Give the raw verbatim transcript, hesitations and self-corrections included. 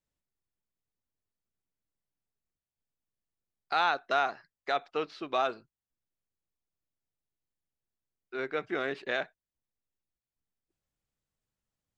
Ah, tá. Capitão Tsubasa. Campeões, é.